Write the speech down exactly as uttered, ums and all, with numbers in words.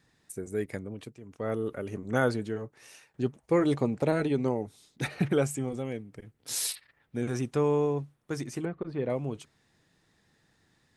estés dedicando mucho tiempo al, al gimnasio. Yo, yo por el contrario, no, lastimosamente. Necesito, pues sí, sí lo he considerado mucho.